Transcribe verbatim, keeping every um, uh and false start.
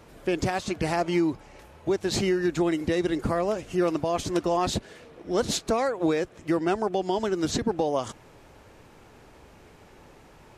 Fantastic to have you with us here. You're joining David and Carla here on the Boston The Gloss. Let's start with your memorable moment in the Super Bowl.